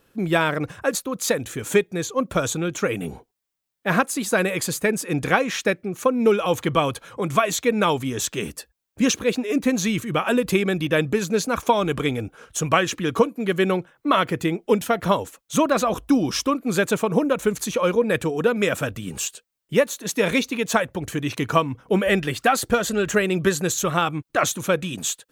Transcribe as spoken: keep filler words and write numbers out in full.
Jahren als Dozent für Fitness und Personal Training. Er hat sich seine Existenz in drei Städten von Null aufgebaut und weiß genau, wie es geht. Wir sprechen intensiv über alle Themen, die dein Business nach vorne bringen, zum Beispiel Kundengewinnung, Marketing und Verkauf, so dass auch du Stundensätze von hundertfünfzig Euro netto oder mehr verdienst. Jetzt ist der richtige Zeitpunkt für dich gekommen, um endlich das Personal Training Business zu haben, das du verdienst.